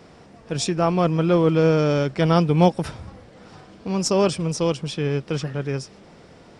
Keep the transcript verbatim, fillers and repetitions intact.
رشيد عمار من الاول كان عنده موقف وما نصورش ما نصورش مش ترشح للرئاسه.